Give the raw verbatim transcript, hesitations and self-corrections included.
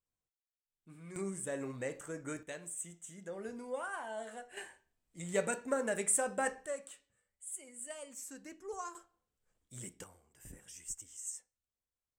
Nous allons mettre Gotham City dans le noir. Il y a Batman avec sa Bat-Tech. Ses ailes se déploient. Il est temps de faire justice.